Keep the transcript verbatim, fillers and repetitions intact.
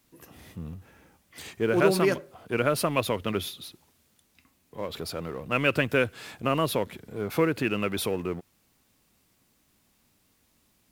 Mm. Är, det här de samma, vet... är det här samma sak när du... Vad ska jag säga nu då? Nej, men jag tänkte en annan sak. Förr i tiden när vi sålde